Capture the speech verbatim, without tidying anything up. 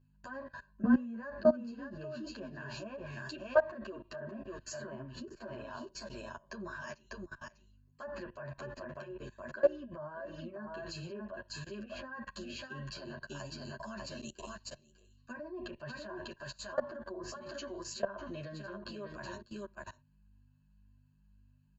पर मेरा तो यही कहना है कि पत्र के उत्तर में स्वयं ही चले आओ चले आओ तुम्हारी तुम्हारी पत्र पढ़ते पढ़ते पढ़ते कई बार वीणा के चेहरे पर चेहरे विषाद की एक झलक आई झलक और चली गई और चली गई। पढ़ने के पश्चात के पश्चात पत्र को उसने चुपचाप निरंजन की ओर बढ़ा की ओर बढ़ा